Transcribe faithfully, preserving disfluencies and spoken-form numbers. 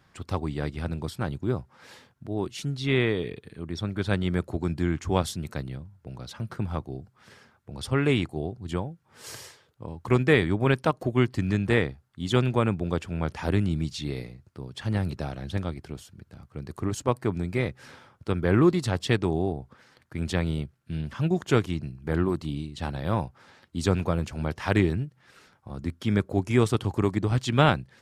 좋다고 이야기하는 것은 아니고요. 뭐 신지혜 우리 선교사님의 곡은 늘 좋았으니까요. 뭔가 상큼하고 뭔가 설레이고 그죠? 어, 그런데 요번에 딱 곡을 듣는데 이전과는 뭔가 정말 다른 이미지의 또 찬양이다라는 생각이 들었습니다. 그런데 그럴 수밖에 없는 게 어떤 멜로디 자체도 굉장히 음, 한국적인 멜로디잖아요. 이전과는 정말 다른 어, 느낌의 곡이어서 더 그러기도 하지만